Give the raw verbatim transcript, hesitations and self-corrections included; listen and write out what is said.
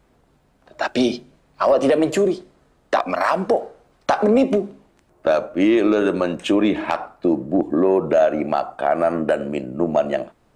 Tetapi awak tidak mencuri, tak merampok, tak menipu. Tapi lo mencuri hak tubuh lo dari makanan dan minuman yang